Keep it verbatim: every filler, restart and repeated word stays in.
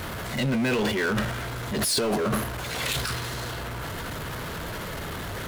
in the middle here, it's silver.